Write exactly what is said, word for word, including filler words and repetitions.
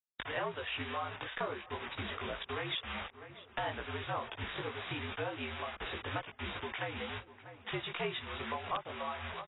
The elder Schumann discouraged Bobby's musical aspirations, and as a result, instead of receiving early in life systematic musical training, his education was along other lines.